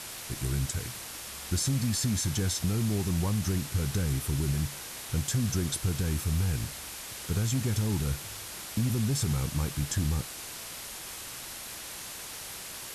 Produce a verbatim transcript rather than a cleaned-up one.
at your intake. The C D C suggests no more than one drink per day for women and two drinks per day for men. But as you get older, even this amount might be too much.